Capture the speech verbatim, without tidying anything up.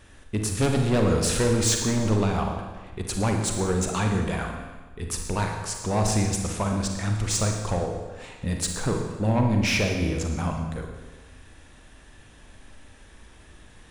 Its vivid yellows fairly screamed aloud. Its whites were as eiderdown, its blacks glossy as the finest anthracite coal, and its coat long and shaggy as a mountain goat.